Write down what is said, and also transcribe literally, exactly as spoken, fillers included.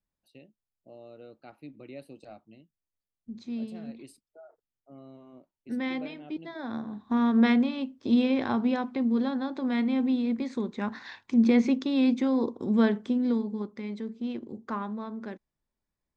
से। और काफी बढ़िया सोचा आपने। अच्छा, जी। इसका अ, इसके बारे मैंने में भी आपने। ना, हाँ मैंने ये अभी आपने बोला ना, तो मैंने अभी ये भी सोचा कि जैसे कि ये जो वर्किंग लोग होते हैं जो कि काम वाम करते